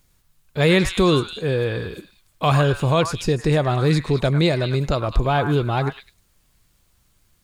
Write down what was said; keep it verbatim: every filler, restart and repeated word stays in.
reelt stod øh, og havde forholdt sig til, at det her var en risiko, der mere eller mindre var på vej ud af markedet?